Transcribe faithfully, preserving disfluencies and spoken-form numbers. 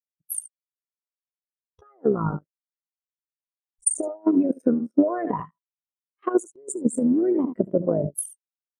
Dialogue. So you're from Florida. How's business in your neck of the woods?